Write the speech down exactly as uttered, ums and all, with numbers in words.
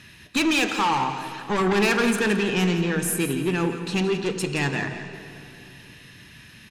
Give me a call, or whenever he's going to be in and near a city. You know, can we get together?